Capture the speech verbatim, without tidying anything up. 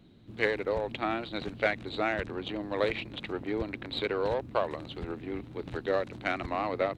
prepared at all times and has in fact desired to resume relations, to review and to consider all problems with review with regard to Panama without